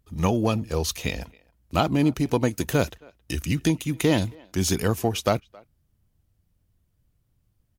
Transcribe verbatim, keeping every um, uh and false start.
No one else can. Not many people make the cut. If you think you can, visit Air Force dot com.